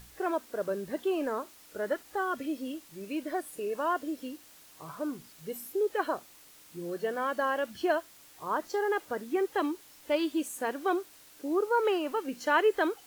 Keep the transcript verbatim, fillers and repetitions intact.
क्रमप्रबन्धकेन प्रदत्ताभिः विविधसेवाभिः अहं विस्मितः। योजनादारभ्य आचरणपर्यन्तं तैः सर्वं पूर्वमेव विचारितम्